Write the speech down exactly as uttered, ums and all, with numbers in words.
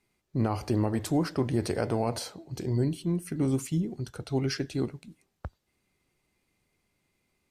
Nach dem Abitur studierte er dort und in München Philosophie und Katholische Theologie.